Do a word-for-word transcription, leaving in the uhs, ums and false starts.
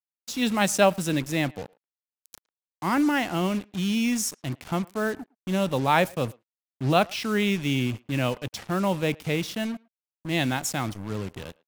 Let's use myself as an example. On my own ease and comfort, you know, the life of luxury, the, you know, eternal vacation, man, that sounds really good.